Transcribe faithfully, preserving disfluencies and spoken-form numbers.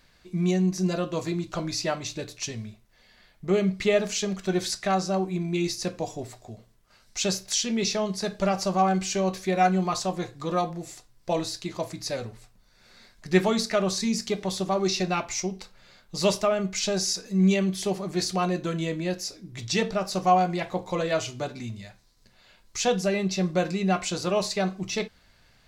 międzynarodowymi komisjami śledczymi. Byłem pierwszym, który wskazał im miejsce pochówku. Przez trzy miesiące pracowałem przy otwieraniu masowych grobów polskich oficerów. Gdy wojska rosyjskie posuwały się naprzód, zostałem przez Niemców wysłany do Niemiec, gdzie pracowałem jako kolejarz w Berlinie. Przed zajęciem Berlina przez Rosjan uciekłem